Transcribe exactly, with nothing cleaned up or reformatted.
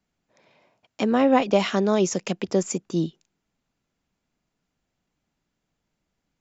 am I right that Hanoi is a capital city